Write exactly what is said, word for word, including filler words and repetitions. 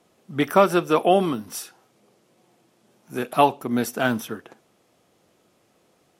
Because of the omens, the alchemist answered.